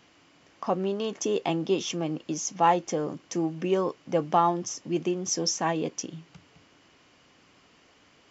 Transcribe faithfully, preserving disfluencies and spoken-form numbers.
community engagement is vital to build the bonds within society